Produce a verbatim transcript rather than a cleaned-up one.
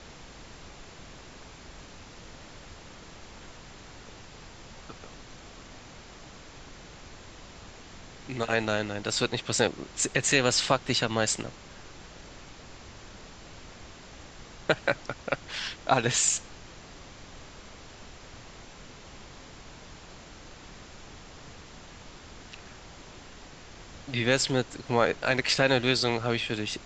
Nein, nein, nein, das wird nicht passieren. Z- Erzähl, was fuckt dich am meisten ab? Alles. Wie wär's mit, guck mal, eine kleine Lösung habe ich für dich.